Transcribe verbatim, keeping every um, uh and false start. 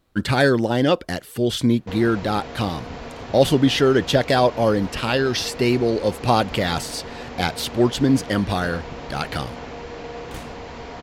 entire lineup at full sneak gear dot com. Also be sure to check out our entire stable of podcasts at sportsmans empire dot com.